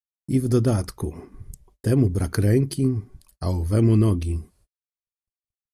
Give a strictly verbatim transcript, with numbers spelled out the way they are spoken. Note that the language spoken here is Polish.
I w dodatku: temu brak ręki, a owemu nogi.